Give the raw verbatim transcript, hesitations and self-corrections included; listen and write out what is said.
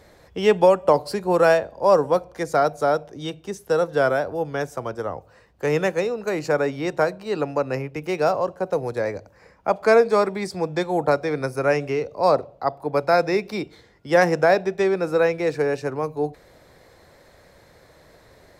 ये बहुत टॉक्सिक हो रहा है और वक्त के साथ साथ ये किस तरफ जा रहा है वो मैं समझ रहा हूँ। कहीं ना कहीं उनका इशारा ये था कि ये लंबा नहीं टिकेगा और ख़त्म हो जाएगा। अब करण जौहर भी इस मुद्दे को उठाते हुए नजर आएंगे और आपको बता दें कि यहाँ हिदायत देते हुए नजर आएंगे ऐश्वर्या शर्मा को